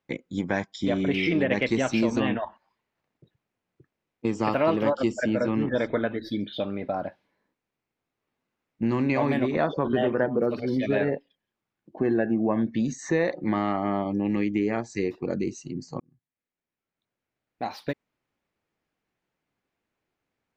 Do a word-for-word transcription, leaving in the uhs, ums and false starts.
e i vecchi, Che a le prescindere che vecchie piaccia o season, meno, che tra esatto, le l'altro ora vecchie dovrebbe season, raggiungere quella dei Simpson, mi pare. non ne O ho almeno idea, so che l'epico, non dovrebbero so se sia vero. aggiungere quella di One Piece, ma non ho idea se è quella dei Simpson. Ma